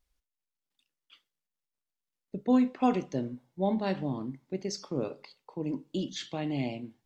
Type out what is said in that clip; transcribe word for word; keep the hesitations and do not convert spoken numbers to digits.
The boy prodded them one by one with his crook, calling each by name.